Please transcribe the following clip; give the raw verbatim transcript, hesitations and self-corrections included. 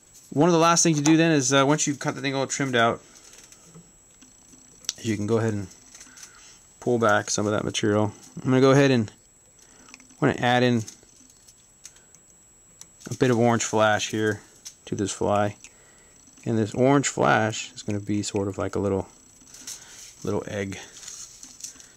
One of the last things to do then is uh, once you've cut the thing all trimmed out, you can go ahead and pull back some of that material. I'm going to go ahead and I'm going to add in a bit of orange flash here to this fly, and this orange flash is going to be sort of like a little little egg.